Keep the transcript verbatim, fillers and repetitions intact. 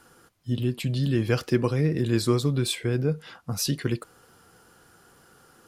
Il étudie les vertébrés et les oiseaux de Suède, ainsi que les coraux.